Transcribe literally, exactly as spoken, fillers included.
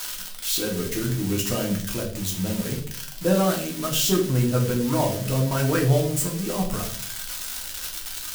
said Richard, who was trying to collect his memory, then I must certainly have been robbed on my way home from the opera.